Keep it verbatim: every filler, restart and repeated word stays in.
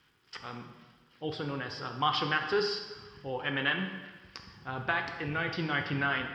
um, also known as uh, Marshall Mathers, or M and M. Uh, back in nineteen ninety-nine,